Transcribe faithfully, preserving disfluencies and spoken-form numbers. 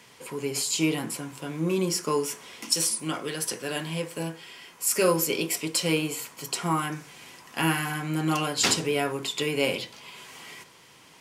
for their students, and for many schools it's just not realistic. They don't have the skills, the expertise, the time, um, the knowledge to be able to do that.